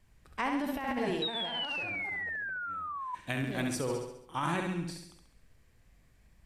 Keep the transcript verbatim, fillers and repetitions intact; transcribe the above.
And the family. Yeah. And, yeah. and so I hadn't